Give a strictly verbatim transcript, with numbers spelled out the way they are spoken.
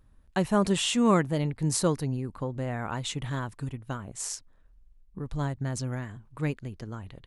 "I felt assured that in consulting you, Colbert, I should have good advice," replied Mazarin, greatly delighted.